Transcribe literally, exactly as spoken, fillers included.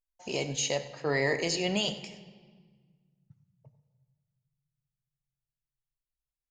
Championship career is unique.